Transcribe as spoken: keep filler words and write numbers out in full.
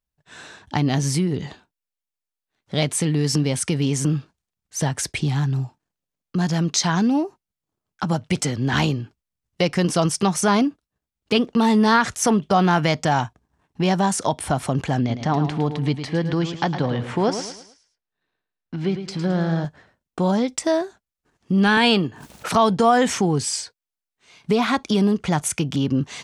Ein Asyl. Rätsel lösen wär's gewesen, sag's Piano. Madame Ciano? Aber bitte, nein. Wer könnte sonst noch sein? Denk mal nach zum Donnerwetter. Wer war's Opfer von Planeta und wurde Witwe durch Adolphus? Witwe Bolte? Nein, Frau Dollfuß. Wer hat ihr einen Platz gegeben?